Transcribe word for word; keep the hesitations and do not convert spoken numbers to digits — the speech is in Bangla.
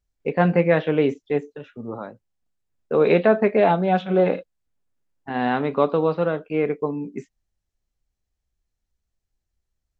এখান থেকে আসলে স্ট্রেসটা শুরু হয়। তো এটা থেকে আমি আসলে আহ, আমি গত বছর আর কি এরকম